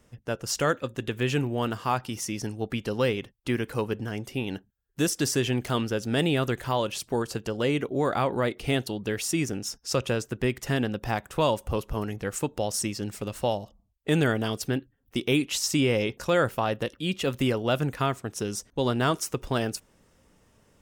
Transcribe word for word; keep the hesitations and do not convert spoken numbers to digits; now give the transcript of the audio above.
that the start of the Division one hockey season will be delayed due to covid nineteen. This decision comes as many other college sports have delayed or outright canceled their seasons, such as the Big Ten and the Pac twelve postponing their football season for the fall. In their announcement, the H C A clarified that each of the eleven conferences will announce the plans